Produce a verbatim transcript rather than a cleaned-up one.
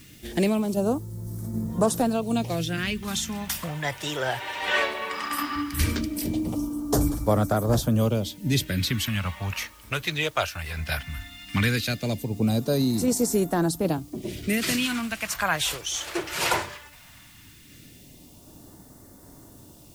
Anem al menjador? Vols prendre alguna cosa? Aigua, suc? Una tila. Bona tarda, senyores. Dispensi'm, senyora Puig. No tindria pas una llanterna. Me l'he deixat a la furgoneta i... Sí, sí, sí, tant, espera. N'he de tenir un d'aquests calaixos.